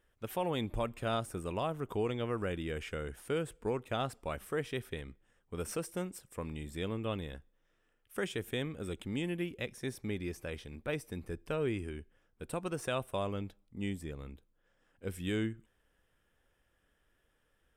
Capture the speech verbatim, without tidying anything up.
The following podcast is a live recording of a radio show first broadcast by Fresh F M with assistance from New Zealand On Air. Fresh F M is a community access media station based in Te Tauihu, the top of the South Island, New Zealand. If you